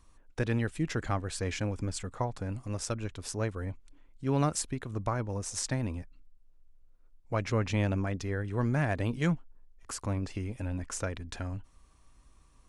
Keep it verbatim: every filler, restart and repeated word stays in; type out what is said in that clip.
that in your future conversation with Mister Carlton on the subject of slavery, you will not speak of the Bible as sustaining it." "Why, Georgiana, my dear, you are mad, ain't you?" exclaimed he in an excited tone.